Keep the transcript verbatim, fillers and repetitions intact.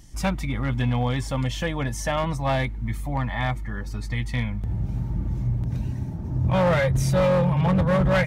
attempt to get rid of the noise, so I'm going to show you what it sounds like before and after, so stay tuned. Alright, so I'm on the road right